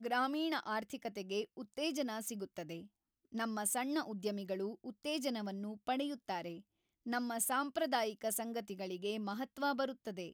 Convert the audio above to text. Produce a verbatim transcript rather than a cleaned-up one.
ಗ್ರಾಮೀಣ ಆರ್ಥಿಕತೆಗೆ ಉತ್ತೇಜನ ಸಿಗುತ್ತದೆ, ನಮ್ಮ ಸಣ್ಣ ಉದ್ಯಮಿಗಳು ಉತ್ತೇಜನವನ್ನು ಪಡೆಯುತ್ತಾರೆ, ನಮ್ಮ ಸಾಂಪ್ರದಾಯಿಕ ಸಂಗತಿಗಳಿಗೆ ಮಹತ್ವ ಬರುತ್ತದೆ.